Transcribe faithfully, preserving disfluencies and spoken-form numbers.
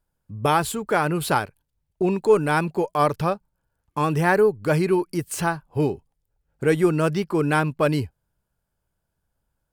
बासुका अनुसार उनको नामको अर्थ 'अँध्यारो गहिरो इच्छा' हो र यो नदीको नाम पनि।